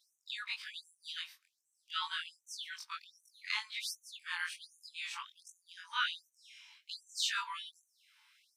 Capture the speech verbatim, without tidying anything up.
You're making you like well known you're spoken and your matters usually you love in the show world